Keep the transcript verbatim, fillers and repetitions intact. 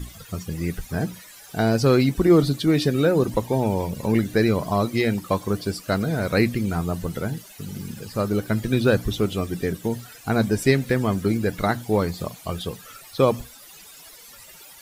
நான் செஞ்சுக்கிட்டு இருந்தேன். ஸோ இப்படி ஒரு சுச்சுவேஷனில் ஒரு பக்கம் உங்களுக்கு தெரியும் ஆகி அண்ட் காக்ரோச்சஸ்க்கான ரைட்டிங் நான் தான் பண்ணுறேன். ஸோ அதில் கண்டினியூஸாக எபிசோட்ஸ் வந்துகிட்டே இருக்கும். And at the same time I'm doing the track voice also. So